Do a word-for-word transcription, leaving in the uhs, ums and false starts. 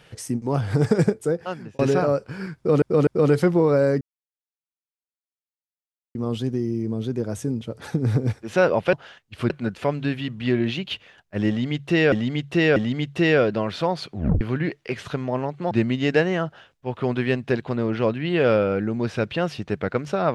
six mois. Tu sais, Ah, mais c'est on ça. a, on a, on a- on a fait pour euh, manger des, manger des racines, tu vois. C'est ça, en fait, il faut notre forme de vie biologique, elle est limitée, euh, limitée, euh, limitée euh, dans le sens où on évolue extrêmement lentement, des milliers d'années, hein, pour qu'on devienne tel qu'on est aujourd'hui. euh, L'Homo sapiens, il n'était pas comme ça.